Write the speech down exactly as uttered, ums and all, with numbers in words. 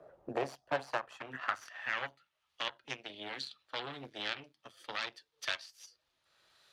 This perception has held up in the years following the end of flight tests.